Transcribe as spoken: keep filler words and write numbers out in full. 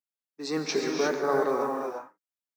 Bizim çocuklar da orada.